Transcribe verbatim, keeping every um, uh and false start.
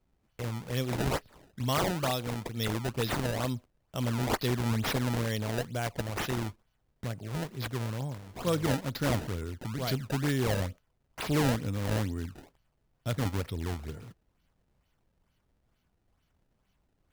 and, and it was just mind-boggling to me because, you know, I'm I'm a new student in seminary, and I look back and I see, like, what is going on? Well, again, a translator, to be, right. to, to be uh, fluent in a language, I think you have to live there.